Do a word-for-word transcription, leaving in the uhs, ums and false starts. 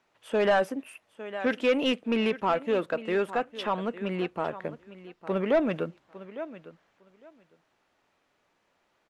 Söylersin. Türkiye'nin ilk milli parkı Yozgat'ta. Yozgat Çamlık Milli Parkı. Bunu biliyor muydun? Bunu biliyor muydun?